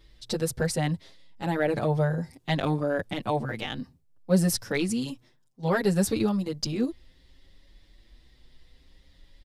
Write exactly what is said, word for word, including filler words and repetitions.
to this person, and I read it over and over and over again. Was this crazy? Lord, is this what you want me to do?